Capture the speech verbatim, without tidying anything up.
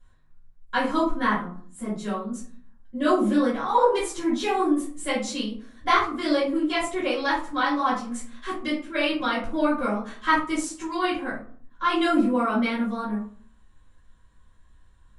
"I hope, madam," said Jones. "No villain—" "Oh, Mister Jones," said she, "that villain who yesterday left my lodgings hath betrayed my poor girl, hath destroyed her. I know you are a man of honor."